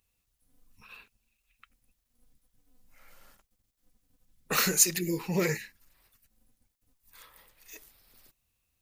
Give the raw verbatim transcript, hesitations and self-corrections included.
C'est tout, ouais.